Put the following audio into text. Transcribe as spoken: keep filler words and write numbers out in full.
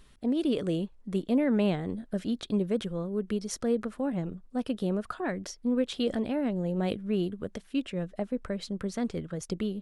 Immediately, the inner man of each individual would be displayed before him, like a game of cards, in which he unerringly might read what the future of every person presented was to be.